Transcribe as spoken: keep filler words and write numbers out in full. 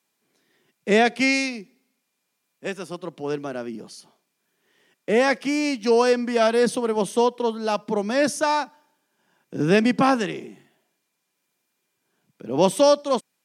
He aquí, este es otro poder maravilloso. He aquí, yo enviaré sobre vosotros la promesa de mi Padre. Pero vosotros